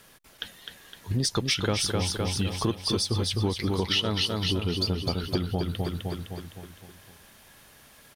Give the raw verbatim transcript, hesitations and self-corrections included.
Ognisko przygasło i wkrótce słychać było tylko chrzęst żury w zębach wielbłąda.